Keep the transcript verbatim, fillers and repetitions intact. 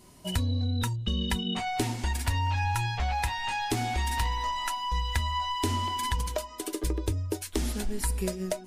Tú sabes que